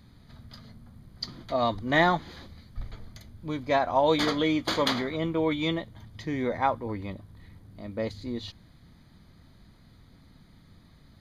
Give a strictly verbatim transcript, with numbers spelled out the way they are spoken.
Um, now we've got all your leads from your indoor unit to your outdoor unit, and basically it's